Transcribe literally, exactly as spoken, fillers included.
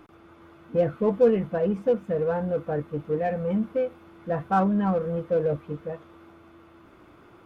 Viajó por el país observando particularmente la fauna ornitológica.